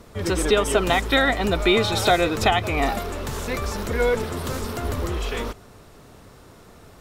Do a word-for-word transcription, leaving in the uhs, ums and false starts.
To steal some nectar, and the bees just started attacking it. Six brood.